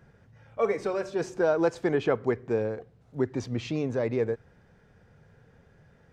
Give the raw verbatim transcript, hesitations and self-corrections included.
OK, so let's just uh, let's finish up with the with this machines idea that